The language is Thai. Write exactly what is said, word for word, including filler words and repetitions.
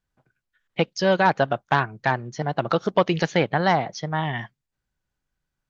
เท็กเจอร์ก็อาจจะแบบต่างกันใช่ไหมแต่มันก็คือโปรตีนเกษตรนั่นแหละใช่ไหม